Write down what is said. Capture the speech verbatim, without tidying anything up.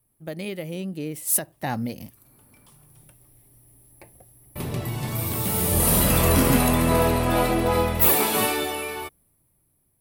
बने रहेंगे सत्ता में।